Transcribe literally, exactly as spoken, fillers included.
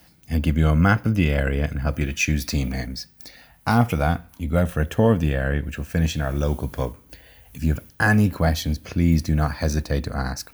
He'll give you a map of the area and help you to choose team names. After that, you go out for a tour of the area, which will finish in our local pub. If you have any questions, please do not hesitate to ask.